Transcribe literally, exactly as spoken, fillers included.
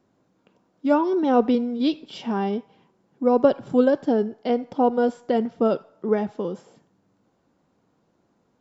Yong Melvin Yik Chye Robert Fullerton and Thomas Stamford Raffles